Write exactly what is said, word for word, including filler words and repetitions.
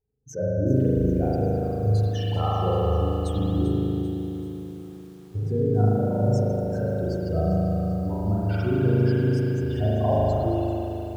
Seine Mutter und die Sprache zu Selina äußert kräftig zusammen, und meine Schulter stößt sich halb aus.